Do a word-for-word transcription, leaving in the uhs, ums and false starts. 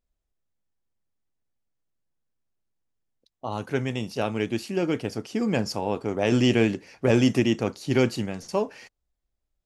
아, 그러면 이제 아무래도 실력을 계속 키우면서 그 랠리를, 랠리들이 더 길어지면서